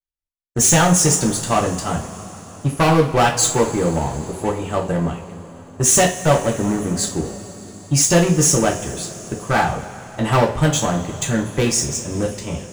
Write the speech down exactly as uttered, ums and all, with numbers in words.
The sound systems taught in time. He followed Black Scorpio long before he held their mic. The set felt like a moving school. He studied the selectors, the crowd, and how a punchline could turn faces and lift hands.